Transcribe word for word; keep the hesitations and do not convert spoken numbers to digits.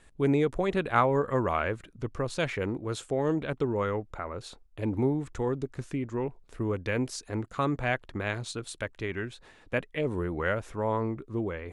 When the appointed hour arrived, the procession was formed at the royal palace and moved toward the cathedral through a dense and compact mass of spectators that everywhere thronged the way.